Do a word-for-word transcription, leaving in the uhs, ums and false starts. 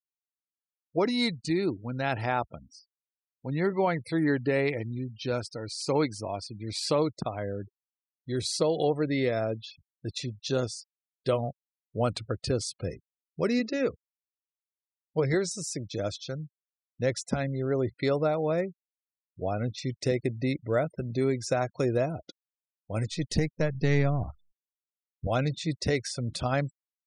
What do you do when that happens? When you're going through your day and you just are so exhausted, you're so tired, you're so over the edge that you just don't want to participate. What do you do? Well, here's the suggestion. Next time you really feel that way, why don't you take a deep breath and do exactly that? Why don't you take that day off? Why don't you take some time